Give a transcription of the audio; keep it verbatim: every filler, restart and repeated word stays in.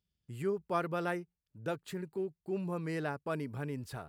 यो पर्वलाई दक्षिणको कुम्भ मेला पनि भनिन्छ।